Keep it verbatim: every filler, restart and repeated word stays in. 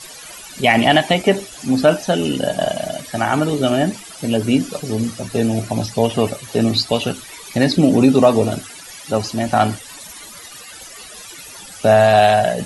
يعني انا فاكر مسلسل آه، كان عمله زمان، كان لذيذ، اظن في ألفين وخمستاشر ألفين وستاشر، كان اسمه اريد رجلا، لو سمعت عنه. ف